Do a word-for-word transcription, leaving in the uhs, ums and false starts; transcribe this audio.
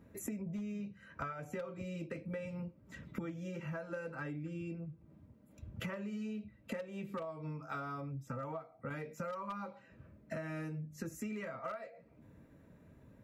Cindy, uh, Xiao Li, Teck Meng, Puyi, Helen, Eileen, Kelly, Kelly from um, Sarawak, right? Sarawak, and Cecilia. All right.